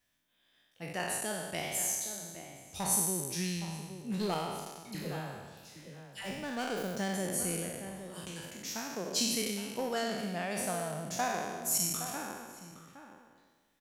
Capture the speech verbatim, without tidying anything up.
Like that's the best possible dream love you could have. Like my mother sometimes I'd say like, oh, I'd love to travel. She'd say to me, oh well, if you marry someone who travels, you can travel.